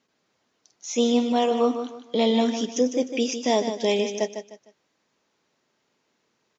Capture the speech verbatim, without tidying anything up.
Sin embargo, la longitud de pista actual está